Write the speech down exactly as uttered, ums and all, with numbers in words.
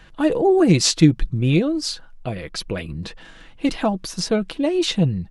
"I always stoop at meals," I explained. "It helps the circulation."